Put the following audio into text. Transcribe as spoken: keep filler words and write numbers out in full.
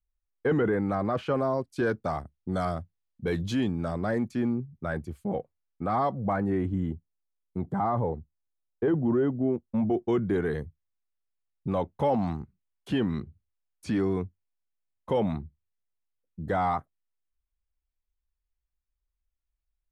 emere na National Theatre na Beijing na nineteen ninety-four. N'agbanyeghị nke ahụ, egwuregwu mbụ o dere "No-Come Kim Till Come" ga